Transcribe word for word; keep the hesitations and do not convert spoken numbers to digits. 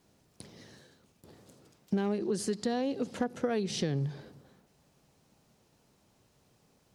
Now it was the day of preparation.